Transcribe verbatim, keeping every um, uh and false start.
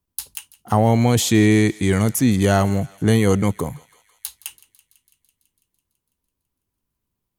Àwọn ọmọ ṣe ìrántí ìyá wọn lẹ́yìn ọdún kan.